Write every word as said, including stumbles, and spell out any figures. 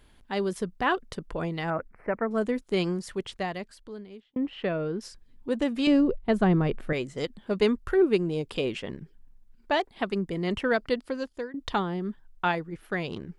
I was about to point out several other things which that explanation shows, with a view, as I might phrase it, of improving the occasion. But having been interrupted for the third time, I refrain.